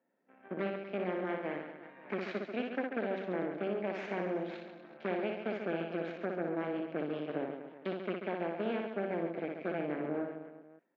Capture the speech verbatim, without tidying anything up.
Virgen amada, te suplico que los mantengas sanos, que alejes de ellos todo mal y peligro, y que cada día puedan crecer en amor.